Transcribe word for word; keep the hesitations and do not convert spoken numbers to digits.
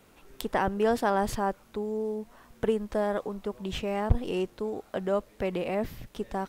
kita ambil salah satu printer untuk di-share, yaitu Adobe P D F. Kita